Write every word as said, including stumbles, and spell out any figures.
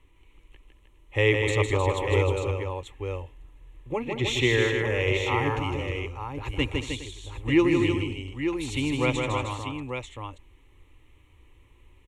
Hey, what's up, y'all? It's Will. What's up, y'all? It's Will. Wanted to just share an idea. I think it's really, really, really seen restaurants, seen restaurants.